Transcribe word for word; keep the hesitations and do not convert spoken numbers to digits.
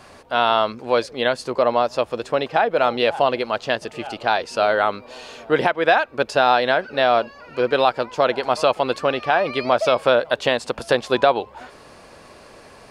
Um, always, you know, still got on myself for the twenty K, but um, yeah, finally get my chance at fifty K. So um, really happy with that. But uh, you know, now with a bit of luck, I'll try to get myself on the twenty K and give myself a, a chance to potentially double.